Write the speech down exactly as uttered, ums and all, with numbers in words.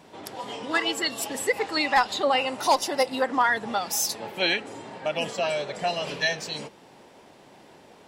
What is it specifically about Chilean culture that you admire the most? The food, but also the colour, the dancing.